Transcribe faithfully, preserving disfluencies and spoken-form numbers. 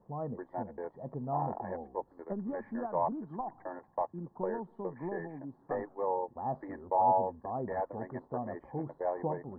climate change, economic uh, goals, and yet you have gridlock in colossal global disparities. Last year, President Biden focused on a post-Trump